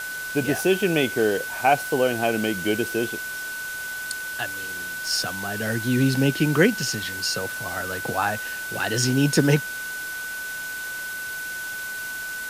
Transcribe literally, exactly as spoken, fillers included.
The yeah. decision maker has to learn how to make good decisions. I mean, some might argue he's making great decisions so far. Like, why why does he need to make